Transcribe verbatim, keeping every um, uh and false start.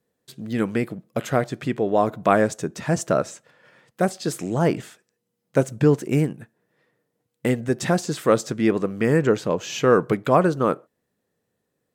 you know, make attractive people walk by us to test us. That's just life. That's built in. And the test is for us to be able to manage ourselves, sure, but God is not